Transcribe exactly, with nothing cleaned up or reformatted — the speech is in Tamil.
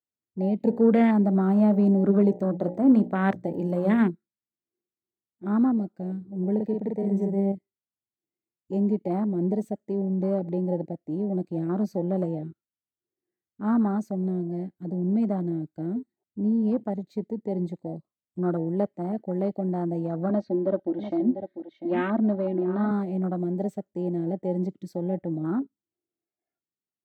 நேற்று கூட அந்த மாயாவியின் உருவெளி தோற்றத்தை நீ பார்த்த இல்லையா? ஆமாம் அக்கா. உங்களுக்கு எப்படி தெரிஞ்சது? என்கிட்ட மந்திர சக்தி உண்டு அப்படிங்கிறத பத்தி உனக்கு யாரும் சொல்லலையா? ஆமா சொன்னாங்க. அது உண்மைதானா அக்கா? நீயே பரீட்சித்து தெரிஞ்சுக்கோ. உன்னோட உள்ளத்தை கொள்ளை கொண்ட அந்த யவ்வன சுந்தர புருஷன் யாருன்னு வேணும்னா என்னோட மந்திர சக்தியினால தெரிஞ்சுக்கிட்டு சொல்லட்டுமா?